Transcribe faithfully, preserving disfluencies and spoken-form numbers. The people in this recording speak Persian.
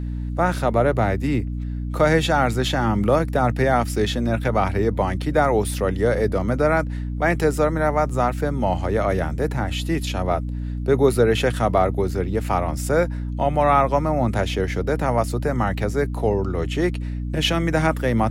و خبر بعدی، کاهش ارزش املاک در پی افزایش نرخ بهره بانکی در استرالیا ادامه دارد و انتظار می‌رود ظرف ماه‌های آینده تشدید شود. به گزارش خبرگزاری فرانسه، آمار و ارقام منتشر شده توسط مرکز کورلوجیک نشان می‌دهد قیمت